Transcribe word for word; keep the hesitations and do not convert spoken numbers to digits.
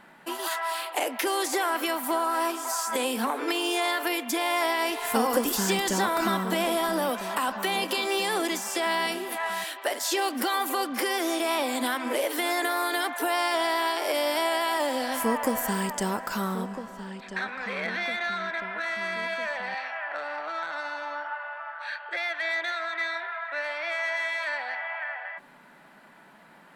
Echoes of your voice, they haunt me every day. Oh, these years on my pillow, I'm begging you to stay, but you're gone for good and I'm living on a prayer. Vocalfied dot com. I'm living on a prayer. Oh, living on a prayer.